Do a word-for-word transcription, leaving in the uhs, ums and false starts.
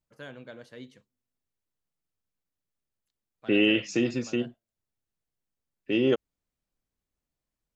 persona nunca lo haya dicho. Para sí, sí, sí, sí. Sí,